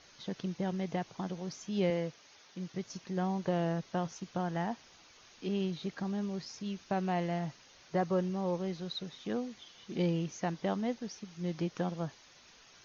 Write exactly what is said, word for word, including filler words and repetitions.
ce qui me permet d'apprendre aussi euh, une petite langue euh, par-ci par-là. Et j'ai quand même aussi pas mal euh, d'abonnements aux réseaux sociaux et ça me permet aussi de me détendre